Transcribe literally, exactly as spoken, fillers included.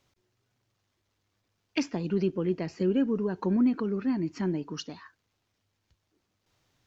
Ez da irudi polita zeure burua komuneko lurrean etzanda ikustea.